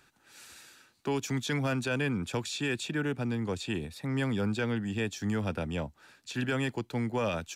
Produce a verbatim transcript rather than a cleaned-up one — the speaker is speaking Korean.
또 중증 환자는 적시에 치료를 받는 것이 생명 연장을 위해 중요하다며 질병의 고통과